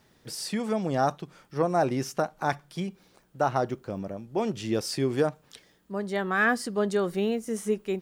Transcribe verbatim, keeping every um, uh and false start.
Silvia Munhato, jornalista aqui da Rádio Câmara. Bom dia, Silvia. Bom dia, Márcio. Bom dia, ouvintes e quem